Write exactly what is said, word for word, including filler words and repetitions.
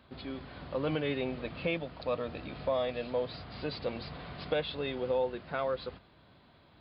to eliminating the cable clutter that you find in most systems, especially with all the power supply.